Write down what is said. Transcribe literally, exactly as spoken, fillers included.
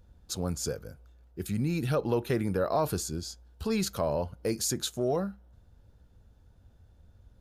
six one seven. If you need help locating their offices, please call eight six four,